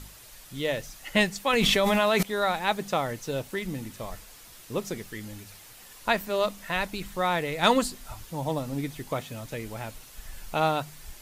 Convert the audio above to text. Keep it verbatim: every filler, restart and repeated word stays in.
Yes, and it's funny, Showman, I like your uh, avatar. It's a Friedman guitar. It looks like a Friedman guitar. Hi, Philip. Happy Friday. I almost... Oh, hold on. Let me get to your question. I'll tell you what happened. Uh,